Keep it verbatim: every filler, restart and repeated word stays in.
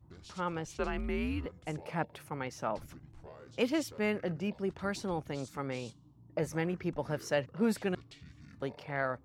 promise that I made and kept for myself. It has been a deeply personal thing for me. As many people have said, who's going to really care